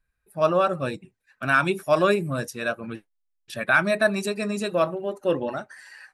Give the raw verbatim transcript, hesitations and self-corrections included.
Follower হয়নি, মানে আমি ফলোইং হয়েছে এরকম বিষয়টা। আমি এটা নিজেকে নিজে গর্ববোধ করব না,